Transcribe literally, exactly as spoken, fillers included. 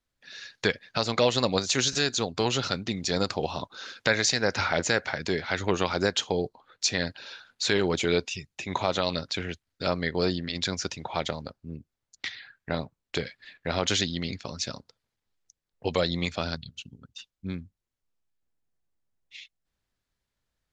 对，他从高升到摩斯，就是这种都是很顶尖的投行，但是现在他还在排队，还是或者说还在抽签，所以我觉得挺挺夸张的，就是呃美国的移民政策挺夸张的，嗯，然后对，然后这是移民方向的，我不知道移民方向你有什么问题，嗯。